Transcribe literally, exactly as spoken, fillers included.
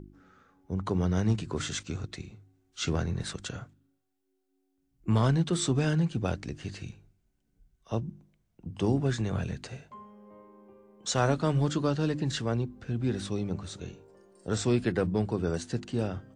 उनको मनाने की कोशिश की होती, शिवानी ने सोचा। मां ने तो सुबह आने की बात लिखी थी, अब दो बजने वाले थे। सारा काम हो चुका था, लेकिन शिवानी फिर भी रसोई में घुस गई। रसोई के डब्बों को व्यवस्थित किया